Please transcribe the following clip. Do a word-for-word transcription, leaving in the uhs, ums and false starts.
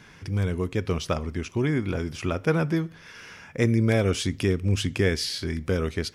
Εγώ και τον Σταύρο Διοσκουρίδη, δηλαδή τους Alternative, ενημέρωση και μουσικές υπέροχες.